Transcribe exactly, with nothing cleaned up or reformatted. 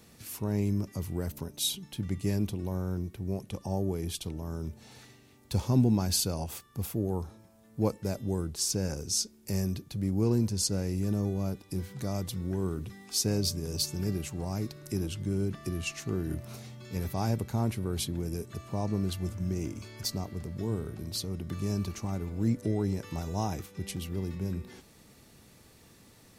frame of reference, to begin to learn, to want to always to learn, to humble myself before what that word says, and to be willing to say, you know what, if God's word says this, then it is right, it is good, it is true. And if I have a controversy with it, the problem is with me. It's not with the word. And so to begin to try to reorient my life, which has really been